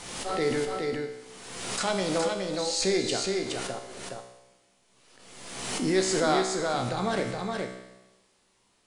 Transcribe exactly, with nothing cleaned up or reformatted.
っている神の聖者だ。イエスが黙れ黙れ